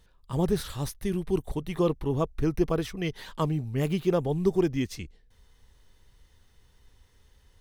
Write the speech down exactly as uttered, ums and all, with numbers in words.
আমাদের স্বাস্থ্যের উপর ক্ষতিকর প্রভাব ফেলতে পারে শুনে আমি ম্যাগি কেনা বন্ধ করে দিয়েছি।